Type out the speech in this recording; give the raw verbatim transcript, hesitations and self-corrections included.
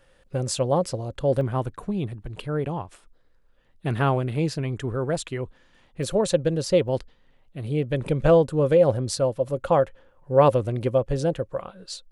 Then Sir Launcelot told him how the queen had been carried off, and how in hastening to her rescue his horse had been disabled, and he had been compelled to avail himself of the cart rather than give up his enterprise.